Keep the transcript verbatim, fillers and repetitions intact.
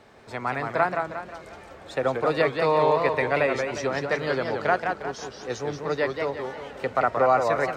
Semana entrante será un proyecto que tenga la discusión en términos democráticos. Es un proyecto que para aprobarse requiere